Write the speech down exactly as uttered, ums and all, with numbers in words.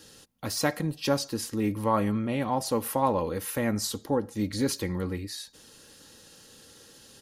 A second Justice League volume may also follow if fans support the existing release.